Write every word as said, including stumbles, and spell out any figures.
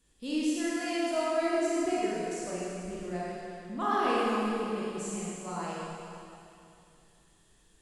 He certainly has all right as a bigger, exclaimed Peter Rabbit. My, how he can make his hand fly!